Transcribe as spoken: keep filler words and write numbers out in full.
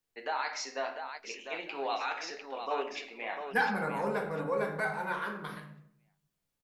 ده عكس ده ده عكس ده الاكلينيكي هو عكس التربوي الاجتماعي. لا، ما انا بقول لك ما انا بقول لك بقى انا عن